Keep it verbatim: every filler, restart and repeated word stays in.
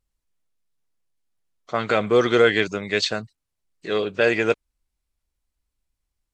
Kankam Burger'a girdim geçen. O belgeler